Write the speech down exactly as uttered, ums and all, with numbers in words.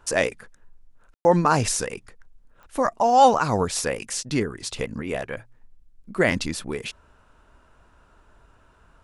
sake, for my sake, for all our sakes, dearest Henrietta, grant his wish.